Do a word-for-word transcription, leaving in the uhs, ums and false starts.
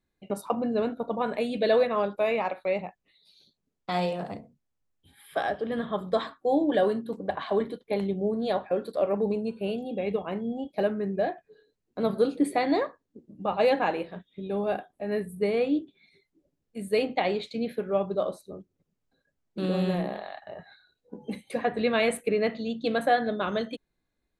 احنا اصحاب من زمان، فطبعا اي بلاوي انا عملتها هي عارفاها. ايوه ايوه. فتقول لي انا هفضحكوا، ولو انتوا بقى حاولتوا تكلموني او حاولتوا تقربوا مني تاني بعيدوا عني، كلام من ده. انا فضلت سنة بعيط عليها، اللي هو انا ازاي، ازاي انت عيشتني في الرعب ده اصلا. اللي هو امم. انا انت هتقولي معايا سكرينات ليكي مثلا لما عملتي